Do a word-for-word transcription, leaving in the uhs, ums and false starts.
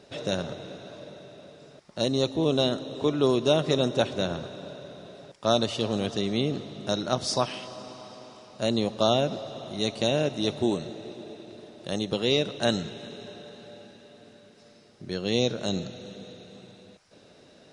تحتها، أن يكون كله داخلا تحتها. قال الشيخ ابن عثيمين: الأفصح أن يقال يكاد يكون، يعني بغير أن بغير أن